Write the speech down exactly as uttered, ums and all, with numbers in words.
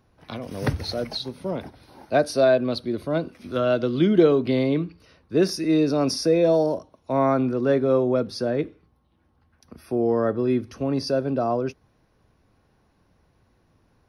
I don't know what the side, this is the front. That side must be the front. Uh, the Ludo game. This is on sale on the Lego website for, I believe, twenty-seven dollars.